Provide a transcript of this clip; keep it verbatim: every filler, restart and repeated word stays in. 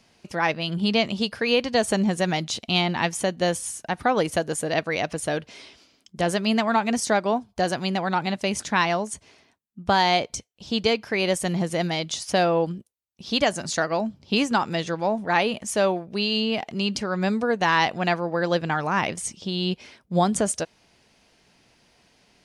thriving. He didn't, he created us in his image. And I've said this, I've probably said this at every episode. Doesn't mean that we're not going to struggle. Doesn't mean that we're not going to face trials, but he did create us in his image. So he doesn't struggle. He's not miserable, right? So we need to remember that whenever we're living our lives, he wants us to